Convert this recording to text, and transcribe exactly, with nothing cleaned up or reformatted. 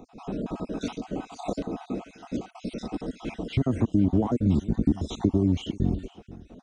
Carefully widen the installation.